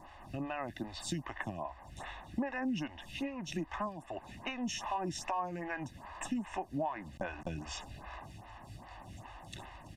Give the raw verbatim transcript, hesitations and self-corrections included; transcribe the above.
American supercar. Mid-engined, hugely powerful, inch-high styling and two-foot wide.